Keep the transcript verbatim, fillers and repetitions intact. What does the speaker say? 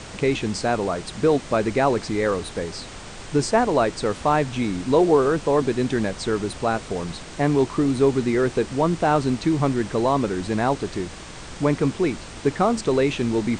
communication satellites built by the Galaxy Aerospace. The satellites are five G lower Earth orbit internet service platforms and will cruise over the Earth at one thousand two hundred kilometers in altitude. When complete, the constellation will be